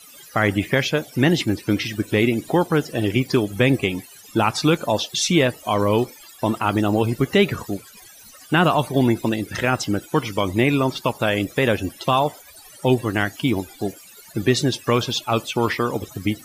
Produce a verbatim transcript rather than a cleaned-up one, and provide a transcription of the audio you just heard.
waar je diverse managementfuncties bekleedde in corporate en retail banking, laatstelijk als C F R O van A B N AMRO Hypothekengroep. Na de afronding van de integratie met Fortis Bank Nederland stapte hij in tweeduizend twaalf over naar Kion Groep, een business process outsourcer op het gebied